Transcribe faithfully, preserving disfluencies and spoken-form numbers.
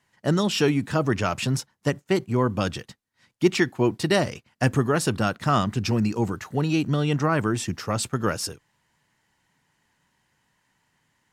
and they'll show you coverage options that fit your budget. Get your quote today at Progressive dot com to join the over twenty-eight million drivers who trust Progressive.